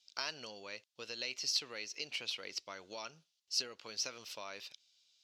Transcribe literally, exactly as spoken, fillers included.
and Norway were the latest to raise interest rates by one, zero point seven five,